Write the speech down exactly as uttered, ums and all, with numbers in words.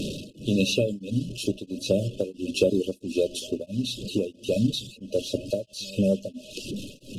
Inicialment s'utilitzà per allotjar-hi refugiats sobans i haitians interceptats en alta mar.